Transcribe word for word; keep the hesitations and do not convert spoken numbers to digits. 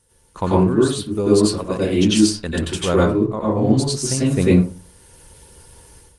converse with those of other ages, and to travel are almost the same thing.